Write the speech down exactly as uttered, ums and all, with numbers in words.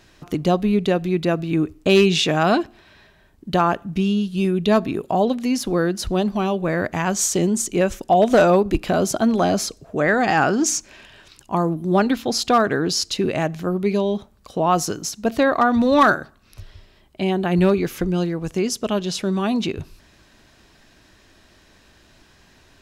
the w w w dot asia dot b u w. All of these words, when, while, where, as, since, if, although, because, unless, whereas, are wonderful starters to adverbial clauses. But there are more. And I know you're familiar with these, but I'll just remind you.